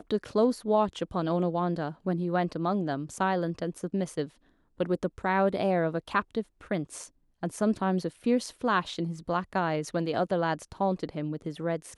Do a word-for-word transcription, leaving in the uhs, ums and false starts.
kept a close watch upon Onawandah when he went among them, silent and submissive, but with the proud air of a captive prince, and sometimes a fierce flash in his black eyes when the other lads taunted him with his red skin.